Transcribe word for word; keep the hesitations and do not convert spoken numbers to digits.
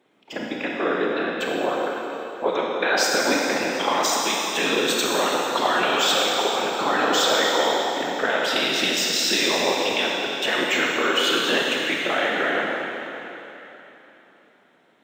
can be converted into work. Well, the best that we can possibly do is to run a Carnot cycle. And a Carnot cycle, and perhaps easiest to see looking at the temperature versus entropy diagram.